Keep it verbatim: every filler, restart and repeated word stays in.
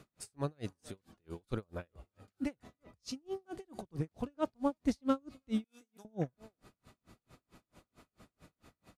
進まないですよっていう恐れはないわけで、死人が出ることでこれが止まってしまうっていうのを